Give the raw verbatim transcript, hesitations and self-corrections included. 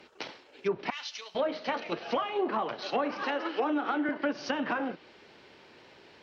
You passed your voice test with flying colors. Voice test one hundred percent. Con